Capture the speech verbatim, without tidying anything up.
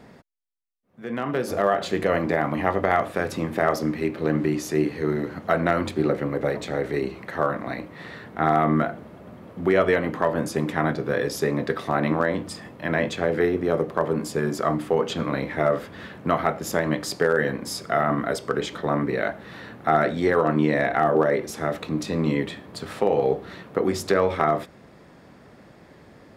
The numbers are actually going down. We have about thirteen thousand people in B C who are known to be living with H I V currently. Um, we are the only province in Canada that is seeing a declining rate in H I V. The other provinces, unfortunately, have not had the same experience um, as British Columbia. Uh, year on year, our rates have continued to fall, but we still have